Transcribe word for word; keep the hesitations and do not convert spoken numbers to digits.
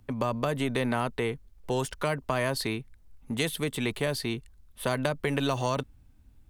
ਬਾਬਾ ਜੀ ਦੇ ਨਾਂ 'ਤੇ ਪੋਸਟਕਾਰਡ ਪਾਇਆ ਸੀ ਜਿਸ ਵਿੱਚ ਲਿਖਿਆ ਸੀ, ਸਾਡਾ ਪਿੰਡ ਲਾਹੌਰ